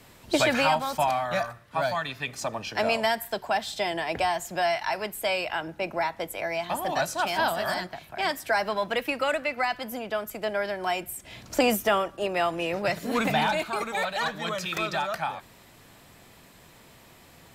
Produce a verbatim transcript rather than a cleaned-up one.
You should like be how able far, to... Yeah, how right. far do you think someone should go? I mean, that's the question, I guess, but I would say um, Big Rapids area has oh, the best chance. Oh, it's not that far. Yeah, it's drivable, but if you go to Big Rapids and you don't see the Northern Lights, please don't email me with... Matt Kirkwood at wood T V dot com.